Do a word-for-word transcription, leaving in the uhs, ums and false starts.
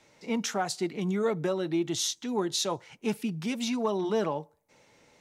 interested in your ability to steward. So if he gives you a little,